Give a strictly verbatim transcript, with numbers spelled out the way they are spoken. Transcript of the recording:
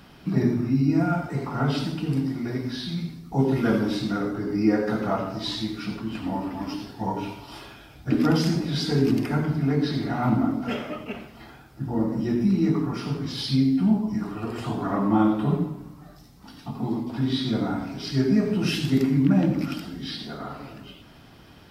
Παιδεία εκφράστηκε με τη λέξη, ό,τι λέμε σήμερα, παιδεία, κατάρτιση, εξοπλισμός, γνωστικός. Εκφράστηκε στα ελληνικά με τη λέξη γράμματα. Λοιπόν, γιατί η εκπροσώπησή του, η εκπροσώπηση των γραμμάτων, από τρεις ιεράρχες. Γιατί από τους συγκεκριμένους τρεις ιεράρχες.